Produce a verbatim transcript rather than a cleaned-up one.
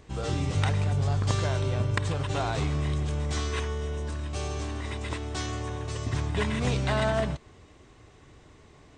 Bali akan lakukan yang terbaik demi ad